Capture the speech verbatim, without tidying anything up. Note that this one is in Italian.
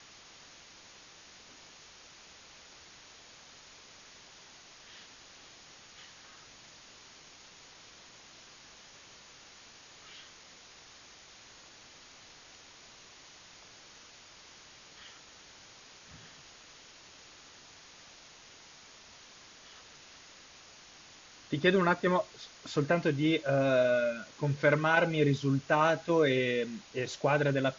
Ti chiedo un attimo s- soltanto di eh, confermarmi il risultato e, e squadra della